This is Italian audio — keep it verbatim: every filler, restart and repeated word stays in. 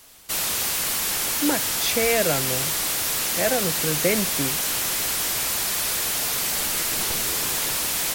Ma c'erano, erano presenti.